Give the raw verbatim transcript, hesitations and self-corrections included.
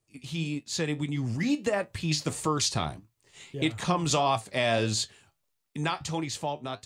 he said when you read that piece the first time, yeah. it comes off as not Tony's fault, not